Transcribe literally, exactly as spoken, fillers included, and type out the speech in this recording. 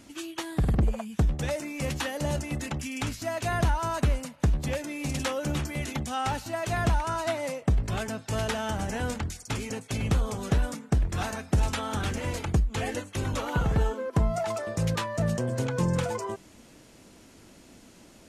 பெரிய செலவிது கீஷகளாகே செவியில் ஒரு பிடி பாஷகளாயே கடப்பலாரம் இரத்தினோரம் கரக்கமானே வெளுத்து ஓடும்